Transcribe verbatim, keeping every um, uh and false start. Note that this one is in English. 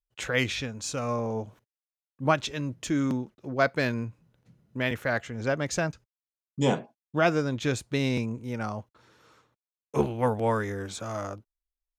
so much into weapon manufacturing. Does that make sense? Yeah. Rather than just being, you know, oh, we're warriors. Uh,